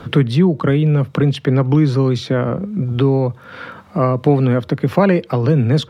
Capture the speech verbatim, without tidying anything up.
Тоді Україна, в принципі, наблизилася до повної автокефалії, але не